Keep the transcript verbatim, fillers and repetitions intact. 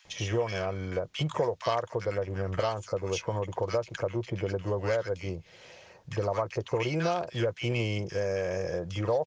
Decisione al piccolo parco della Rimembranza, dove sono ricordati i caduti delle due guerre di, della Val Pettorina, gli alpini eh, di Rocca